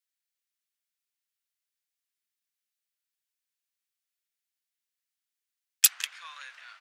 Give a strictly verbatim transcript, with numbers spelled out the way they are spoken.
They call it